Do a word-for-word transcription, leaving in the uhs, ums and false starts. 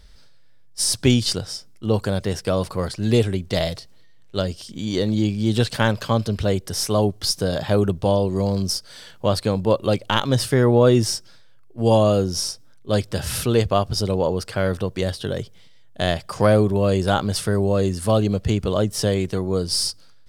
speechless looking at this golf course, literally dead. Like, and you, you just can't contemplate the slopes, the how the ball runs, what's going. But like atmosphere wise, was like the flip opposite of what was carved up yesterday. Uh, crowd wise, atmosphere wise, volume of people. I'd say there was